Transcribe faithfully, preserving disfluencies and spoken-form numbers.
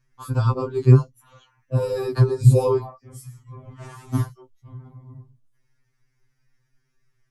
في دهب قبل كده. آه كان لذيذ أوي.